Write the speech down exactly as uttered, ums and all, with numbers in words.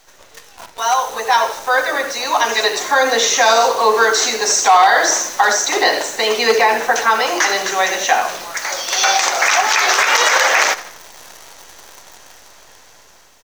Well, without further ado, I'm going to turn the show over to the stars, our students. Thank you again for coming and enjoy the show.